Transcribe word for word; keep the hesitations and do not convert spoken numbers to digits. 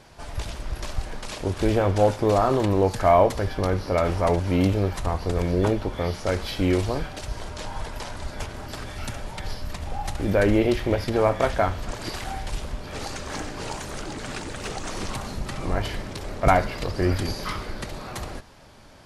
Porque eu já volto lá no local para finalizar o vídeo, não ficar uma coisa muito cansativa. E daí a gente começa de lá pra cá. Mais prático, acredito.